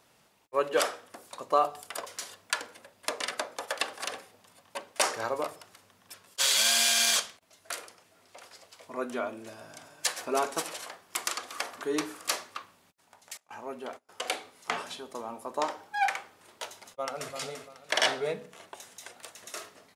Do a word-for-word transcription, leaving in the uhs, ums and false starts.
رجع قطع كهرباء، نرجع الفلاتر كيف، راح نرجع اخر شيء طبعا القطع. طبعا عندنا قضيبين